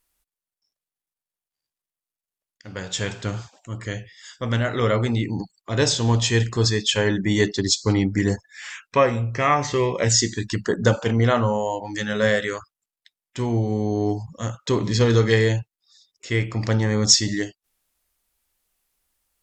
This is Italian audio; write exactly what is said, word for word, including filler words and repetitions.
Eh beh, certo, ok. Va bene, allora, quindi mm, adesso mo cerco se c'è il biglietto disponibile. Poi in caso, eh sì, perché per- da per Milano conviene l'aereo. Tu, ah, tu di solito che, che compagnia mi consigli?